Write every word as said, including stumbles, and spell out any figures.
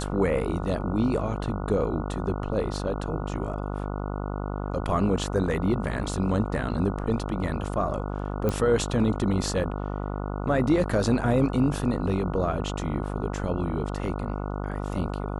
way that we are to go to the place I told you of." Upon which the lady advanced and went down, and the prince began to follow, but first turning to me said, "My dear cousin, I am infinitely obliged to you for the trouble you have taken. I thank you.